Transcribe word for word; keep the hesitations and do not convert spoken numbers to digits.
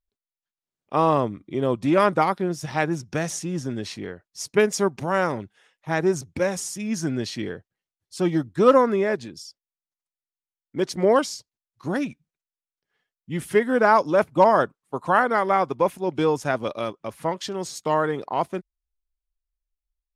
Um, you know, Deion Dawkins had his best season this year. Spencer Brown had his best season this year. So you're good on the edges. Mitch Morse, great. You figured out left guard. For crying out loud, the Buffalo Bills have a, a, a functional starting offense